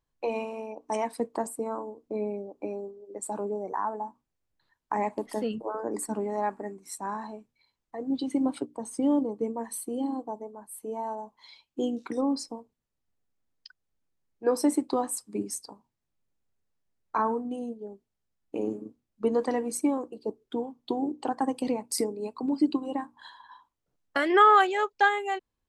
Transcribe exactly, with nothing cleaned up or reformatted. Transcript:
Eh, hay afectación eh, en el desarrollo del habla, hay afectación Sí, en el desarrollo del aprendizaje, hay muchísimas afectaciones, demasiada, demasiada. Incluso, no sé si tú has visto a un niño eh, viendo televisión y que tú, tú tratas de que reaccione y es como si tuviera, ah, no, ellos están en el